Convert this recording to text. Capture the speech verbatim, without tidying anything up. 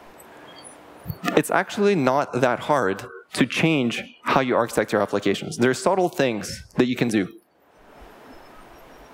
It's actually not that hard to change how you architect your applications. There are subtle things that you can do.